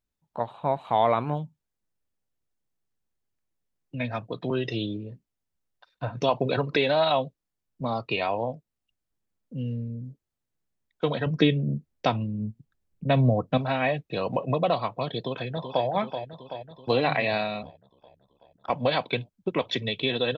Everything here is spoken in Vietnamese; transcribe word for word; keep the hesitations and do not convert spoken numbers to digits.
Có khó khó lắm không? Ngành học của tôi thì à, tôi học công nghệ thông tin đó ông, mà kiểu ừm, công nghệ thông tin tầm năm một năm hai ấy, kiểu b- mới bắt đầu học á thì tôi thấy nó khó, với lại à, học mới học kiến thức lập trình này kia thì tôi thấy